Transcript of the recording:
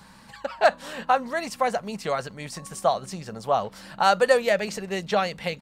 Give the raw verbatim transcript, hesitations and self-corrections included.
I'm really surprised that Meteor hasn't moved since the start of the season as well. Uh, but no, yeah, basically the giant pig